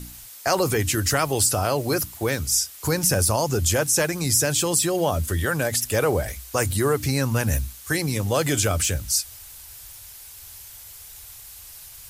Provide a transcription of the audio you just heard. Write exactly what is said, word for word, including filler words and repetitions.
Elevate your travel style with Quince. Quince has all the jet-setting essentials you'll want for your next getaway, like European linen, premium luggage options,